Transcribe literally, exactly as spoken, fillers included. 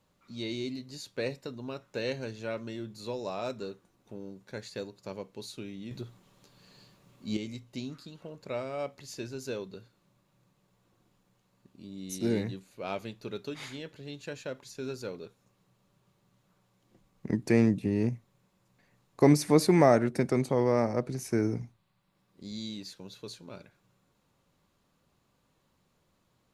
E aí ele desperta numa terra já meio desolada, com um castelo que estava possuído. E ele tem que encontrar a Princesa Zelda. E ele, a aventura todinha é pra gente achar a Princesa Zelda. Entendi. Como se fosse o Mario tentando salvar a princesa. Isso, como se fosse o Mario.